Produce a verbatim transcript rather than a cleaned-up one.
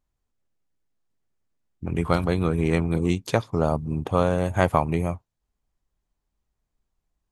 Mình đi khoảng bảy người thì em nghĩ chắc là mình thuê hai phòng đi không?